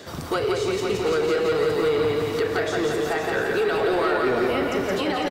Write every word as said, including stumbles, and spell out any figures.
what issues people are dealing with when depression is a factor, you know, or, yeah. you know,